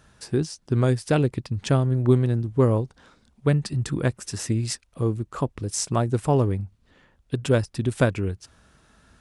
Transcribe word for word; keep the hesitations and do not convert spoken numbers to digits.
The most delicate and charming women in the world went into ecstasies over couplets like the following, addressed to the Federates.